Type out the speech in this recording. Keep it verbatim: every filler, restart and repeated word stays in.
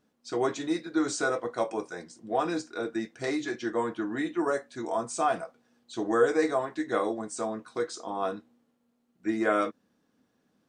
So what you need to do is set up a couple of things. One is uh, the page that you're going to redirect to on sign up. So where are they going to go when someone clicks on the uh,